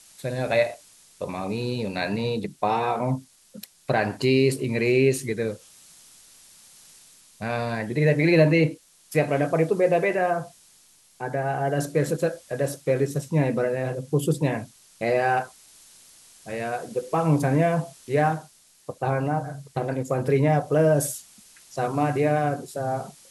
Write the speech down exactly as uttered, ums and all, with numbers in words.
Misalnya kayak Romawi, Yunani, Jepang, Perancis, Inggris gitu. Nah, jadi kita pilih nanti setiap peradaban itu beda-beda. Ada ada spesies ada spesiesnya ibaratnya ada khususnya. Kayak kayak Jepang misalnya dia pertahanan pertahanan infanterinya plus sama dia bisa